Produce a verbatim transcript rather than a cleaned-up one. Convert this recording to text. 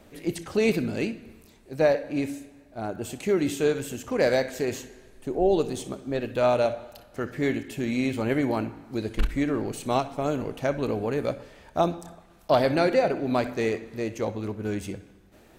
It's clear to me that if uh, the security services could have access to all of this metadata for a period of two years on everyone with a computer or a smartphone or a tablet or whatever, um, I have no doubt it will make their, their job a little bit easier.